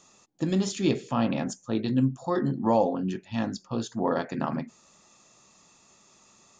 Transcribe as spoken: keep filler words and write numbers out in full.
The Ministry of Finance played an important role in Japan's post-war economic